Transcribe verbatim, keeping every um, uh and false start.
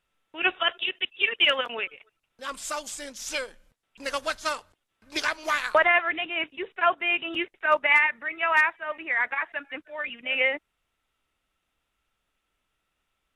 Who the fuck you think you dealing with? I'm so sincere. Nigga, what's up? Nigga, I'm wild. Whatever, nigga. If you so big and you so bad, bring your ass over here. I got something for you, nigga.